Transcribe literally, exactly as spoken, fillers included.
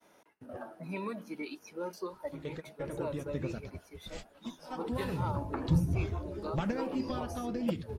ntimugire ikibazo hari benshi bazaza biherekeje ku buryo ntawe uzigunga